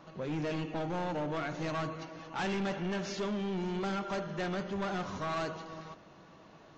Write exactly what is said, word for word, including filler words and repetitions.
وإذا القبور بعثرت علمت نفس ما قدمت وأخرت